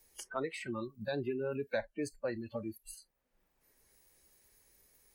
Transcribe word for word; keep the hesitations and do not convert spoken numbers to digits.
connectional than generally practiced by Methodists.